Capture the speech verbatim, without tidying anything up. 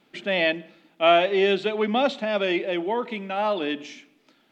understand uh, is that we must have a, a working knowledge